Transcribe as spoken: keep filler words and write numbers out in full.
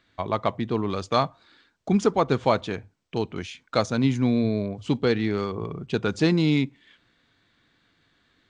la capitolul ăsta. Cum se poate face totuși ca să nici nu superi cetățenii?